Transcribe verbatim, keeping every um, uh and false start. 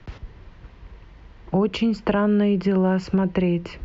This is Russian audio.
очень странные дела смотреть